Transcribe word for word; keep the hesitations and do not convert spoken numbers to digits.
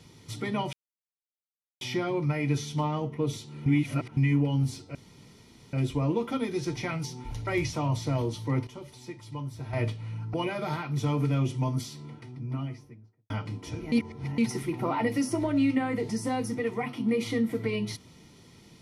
spin-off show made us smile, plus new ones as well. Look on it as a chance to brace ourselves for a tough six months ahead. Whatever happens over those months, nice things can happen too. Yeah, beautifully put. And if there's someone you know that deserves a bit of recognition for being